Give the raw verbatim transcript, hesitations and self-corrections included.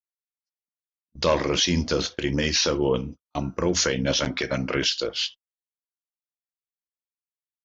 Dels recintes primer i segon amb prou feines en queden restes.